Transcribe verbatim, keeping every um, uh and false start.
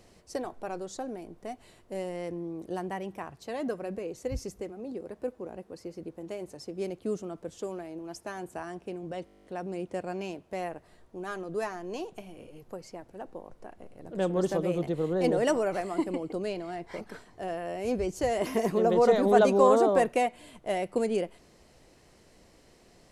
Se no, paradossalmente, ehm, l'andare in carcere dovrebbe essere il sistema migliore per curare qualsiasi dipendenza. Se viene chiusa una persona in una stanza, anche in un bel club mediterraneo, per un anno, due anni, e poi si apre la porta e la persona sta bene. Tutti i problemi. E noi lavoreremo anche molto meno, ecco. ecco. Eh, invece è un invece lavoro più un faticoso lavoro... perché, eh, come dire,